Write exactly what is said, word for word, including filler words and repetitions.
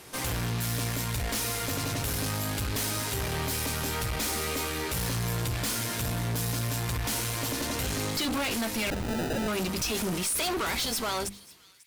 To brighten up your, I'm going to be taking the same brush as well as